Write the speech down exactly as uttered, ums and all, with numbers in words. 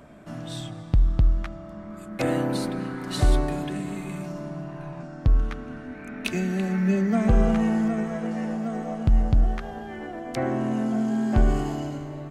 Against the scudding, give me life.